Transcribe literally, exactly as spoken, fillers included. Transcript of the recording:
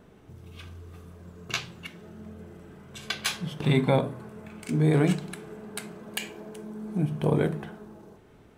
Just take a bearing, install it.